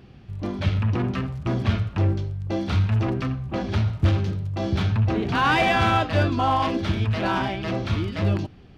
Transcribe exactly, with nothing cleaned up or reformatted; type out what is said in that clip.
The higher the monkey climbs, is the